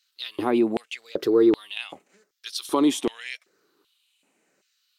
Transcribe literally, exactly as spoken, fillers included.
and how you worked your way up to where you are now. It's a funny story.